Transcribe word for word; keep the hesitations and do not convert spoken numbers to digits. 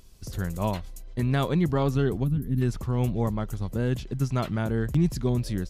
is turned off. And now in your browser, whether it is Chrome or Microsoft Edge, it does not matter. You need to go into your